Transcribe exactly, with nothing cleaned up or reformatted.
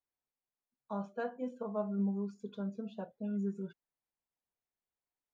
"Ostatnie słowa wymówił z syczącym szeptem i ze złośliwą miną."